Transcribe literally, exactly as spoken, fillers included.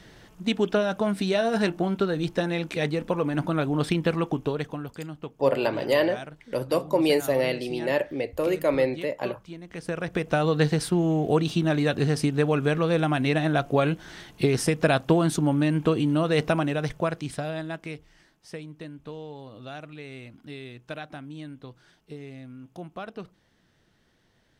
Diputada, confiada desde el punto de vista en el que ayer, por lo menos con algunos interlocutores con los que nos tocó... Por la mañana, los dos comienzan a eliminar metódicamente a los... Tiene que ser respetado desde su originalidad, es decir, devolverlo de la manera en la cual eh, se trató en su momento y no de esta manera descuartizada en la que se intentó darle eh, tratamiento. Eh, comparto...